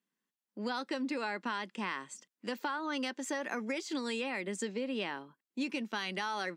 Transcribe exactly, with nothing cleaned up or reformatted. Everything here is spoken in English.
Welcome to our podcast. The following episode originally aired as a video. You can find all our